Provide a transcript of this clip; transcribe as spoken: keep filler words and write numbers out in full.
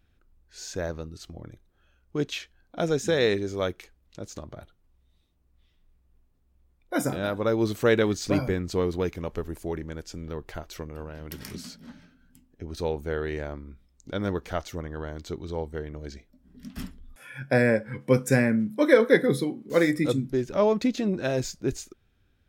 seven this morning, which, as I say, it is like, that's not bad. That's not yeah, bad. But I was afraid I would sleep wow. in, so I was waking up every forty minutes, and there were cats running around, and it was, it was all very, um, and there were cats running around, so it was all very noisy. Uh, but um, okay, okay, cool. So, what are you teaching? Bit, oh, I'm teaching. Uh, it's